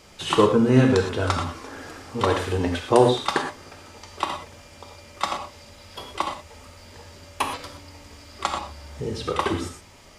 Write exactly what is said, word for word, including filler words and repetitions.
Stop in there, but um, wait for the next pulse. It's about two,